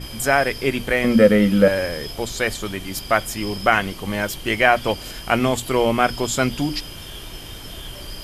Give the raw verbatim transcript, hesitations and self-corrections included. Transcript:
e riprendere il possesso degli spazi urbani, come ha spiegato al nostro Marco Santucci.